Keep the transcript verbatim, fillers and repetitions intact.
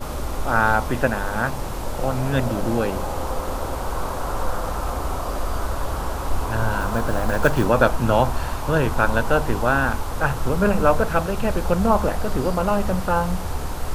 อ่าปริศนาซ่อนเงื่อนอยู่ด้วยอ่าไม่เป็นไรไม่เป็นไรก็ถือว่าแบบเนาะเฮ้ยฟังแล้วก็ถือว่าอ่ะถือว่าไม่เป็นไรเราก็ทำได้แค่เป็นคนนอกแหละก็ถือว่ามาเล่าให้กันฟัง